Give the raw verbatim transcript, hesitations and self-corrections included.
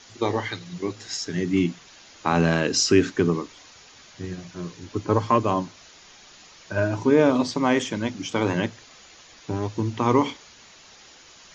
كنت أروح الإمارات السنة دي على الصيف كده برضه. هي كنت أروح أقعد عم أخويا أصلا عايش هناك، بيشتغل هناك، فكنت هروح